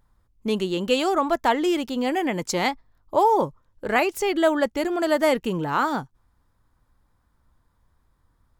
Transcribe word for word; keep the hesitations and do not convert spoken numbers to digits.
நீங்க எங்கேயோ ரொம்ப தள்ளி இருக்கீங்கன்னு நினைச்சேன். ஓ, ரைட் சைடுல உள்ள தெரு முனைல தான் இருக்கீங்களா?